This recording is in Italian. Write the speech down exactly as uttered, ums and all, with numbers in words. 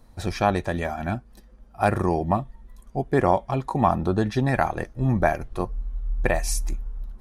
sociale italiana, a Roma operò al comando del generale Umberto Presti.